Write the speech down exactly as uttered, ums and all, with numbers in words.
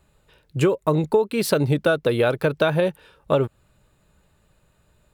जो अंकों की संहिता तैयार करता है और